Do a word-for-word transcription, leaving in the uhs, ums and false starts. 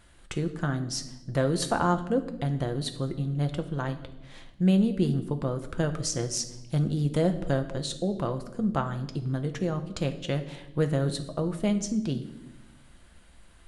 Two kinds, those for outlook and those for the inlet of light, many being for both purposes, and either purpose or both combined in military architecture were those of offense and defense.